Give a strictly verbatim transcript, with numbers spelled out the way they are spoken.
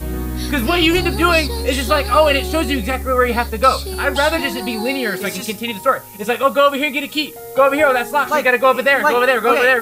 Because what you end up doing is just like, oh, and it shows you exactly where you have to go. I'd rather just it be linear so I can continue the story. It's like, oh, go over here and get a key. Go over here, oh, that's locked. Like, you gotta go over there, like, go over there, go okay. over there.